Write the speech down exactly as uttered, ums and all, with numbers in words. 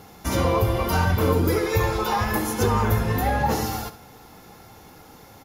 So like a wheel that's turning.